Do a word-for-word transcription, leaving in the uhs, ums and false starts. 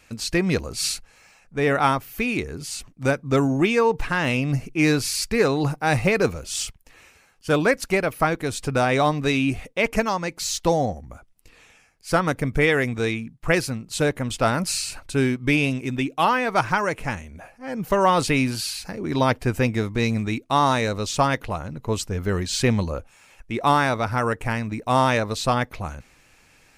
stimulus, there are fears that the real pain is still ahead of us. So let's get a focus today on the economic storm. Some are comparing the present circumstance to being in the eye of a hurricane. And for Aussies, hey, we like to think of being in the eye of a cyclone. Of course, they're very similar. The eye of a hurricane, the eye of a cyclone.